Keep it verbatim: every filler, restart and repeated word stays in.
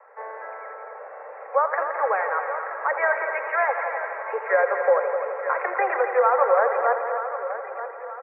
Welcome to Werner. I deal in picturesque. If you're over forty, I can think of a few other words, but...